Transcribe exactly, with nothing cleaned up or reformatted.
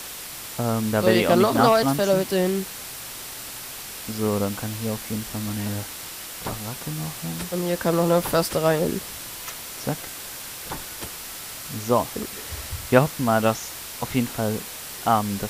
Ähm, da so, werde ich auch nicht nachpflanzen. Noch Holzfäller bitte hin. So, dann kann hier auf jeden Fall meine Baracke noch hin. Und hier kann noch eine Försterei hin. Zack. So. Wir hoffen mal, dass auf jeden Fall ähm, das